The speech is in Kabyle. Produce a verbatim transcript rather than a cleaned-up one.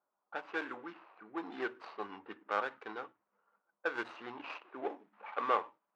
Atalwit win yeṭṭsen di ṭṭṛa akken-a, ad as-yini ccetwa teḥma.